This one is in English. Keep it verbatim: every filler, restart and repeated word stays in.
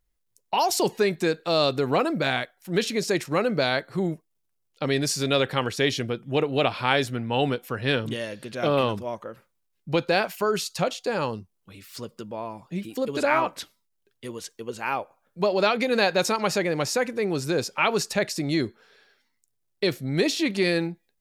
also think that uh, the running back, Michigan State's running back, who, I mean, this is another conversation, but what what a Heisman moment for him. Yeah, good job, um, Kenneth Walker. But that first touchdown, well, he flipped the ball. He, he flipped it, it out. out. It was it was out. But without getting that, that's not my second thing. My second thing was this. I was texting you. If Michigan